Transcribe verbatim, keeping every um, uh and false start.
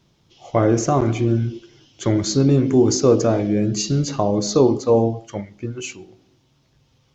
淮上军总司令部设在原清朝寿州总兵署。